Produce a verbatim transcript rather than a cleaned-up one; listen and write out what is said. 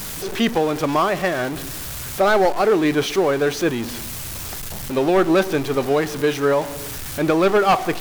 people into my hand, then I will utterly destroy their cities. And the Lord listened to the voice of Israel and delivered up the